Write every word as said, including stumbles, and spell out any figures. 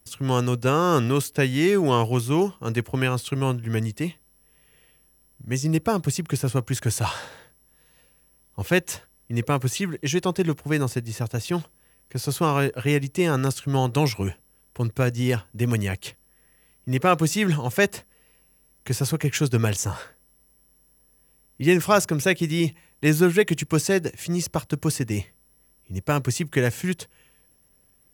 Instrument anodin, un os taillé ou un roseau, un des premiers instruments de l'humanité. Mais il n'est pas impossible que ça soit plus que ça. En fait, il n'est pas impossible, et je vais tenter de le prouver dans cette dissertation, que ce soit en ré- réalité un instrument dangereux, pour ne pas dire démoniaque. Il n'est pas impossible, en fait, que ça soit quelque chose de malsain. Il y a une phrase comme ça qui dit « Les objets que tu possèdes finissent par te posséder ». Il n'est pas impossible que la flûte